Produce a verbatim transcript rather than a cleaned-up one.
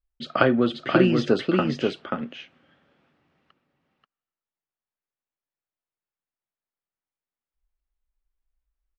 I was pleased, I was as, pleased punch. as punch.